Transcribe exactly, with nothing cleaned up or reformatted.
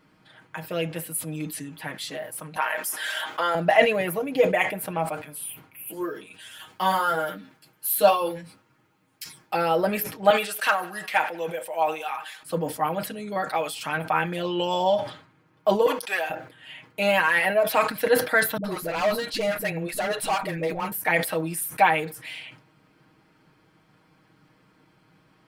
I feel like this is some YouTube type shit sometimes. Um, but anyways, let me get back into my fucking story. Um, so uh, let me let me just kind of recap a little bit for all of y'all. So before I went to New York, I was trying to find me a little a little dip. And I ended up talking to this person who said I was enchanting, and we started talking. They want Skype, so we Skyped.